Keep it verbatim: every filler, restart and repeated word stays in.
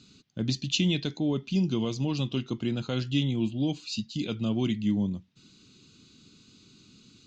Обеспечение такого пинга возможно только при нахождении узлов в сети одного региона.